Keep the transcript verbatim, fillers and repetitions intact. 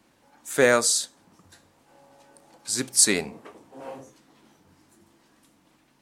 Vers siebzehn.